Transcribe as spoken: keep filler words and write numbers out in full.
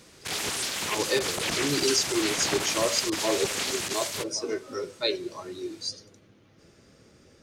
However, any instruments which are symbolic and not considered profane are used.